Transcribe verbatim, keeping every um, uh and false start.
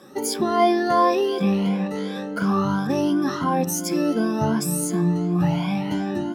Twilight air, calling hearts to the lost somewhere.